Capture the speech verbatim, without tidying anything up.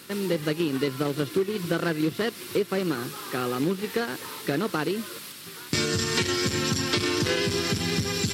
Des d'aquí, des dels estudis de Ràdio set F M, que la música que no pari.